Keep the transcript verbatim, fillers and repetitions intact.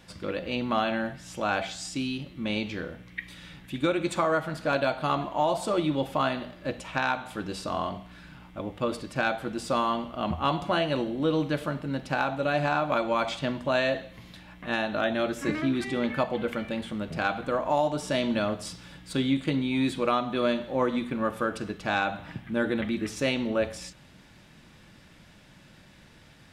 So go to A minor slash C major. If you go to guitar reference guide dot com, also you will find a tab for the song. I will post a tab for the song. Um, I'm playing it a little different than the tab that I have. I watched him play it, and I noticed that he was doing a couple different things from the tab, but they're all the same notes. So you can use what I'm doing, or you can refer to the tab, and they're going to be the same licks.